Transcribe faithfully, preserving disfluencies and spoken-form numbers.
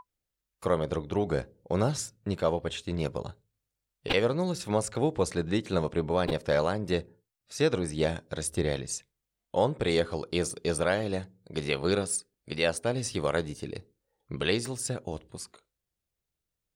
Кроме друг друга, у нас никого почти не было. Я вернулась в Москву после длительного пребывания в Таиланде, все друзья растерялись. Он приехал из Израиля, где вырос, где остались его родители. Близился отпуск.